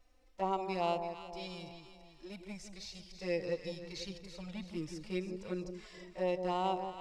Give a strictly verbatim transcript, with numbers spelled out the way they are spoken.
Da haben wir die Lieblingsgeschichte, die Geschichte vom Lieblingskind und äh, da